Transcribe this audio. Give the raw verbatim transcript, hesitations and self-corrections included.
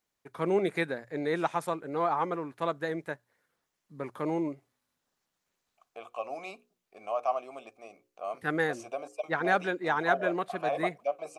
قانوني كده ان ايه اللي حصل، ان هو عملوا الطلب ده امتى بالقانون القانوني ان هو اتعمل يوم الاثنين. تمام تمام بس ده مش ذنب يعني نادي، قبل يعني قبل هو الماتش بقد ايه؟ ده مش